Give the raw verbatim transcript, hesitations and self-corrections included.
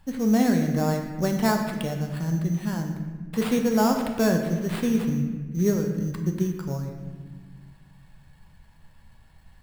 Little Mary and I went out together hand in hand to see the last birds of the season lured into the decoy.